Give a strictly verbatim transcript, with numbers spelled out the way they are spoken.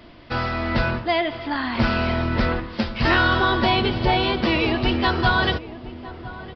Let it fly. Come on, baby, say it. Do you think I'm gonna?